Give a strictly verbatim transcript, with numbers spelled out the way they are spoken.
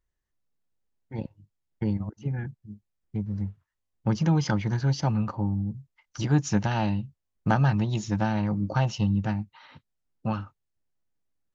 对对，我记得，嗯对对对，我记得我小学的时候，校门口一个纸袋，满满的一纸袋，五块钱一袋，哇，